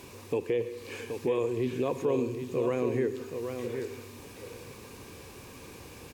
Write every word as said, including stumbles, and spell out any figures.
Okay? okay. Well, he's not from, he's not around, from here. around here.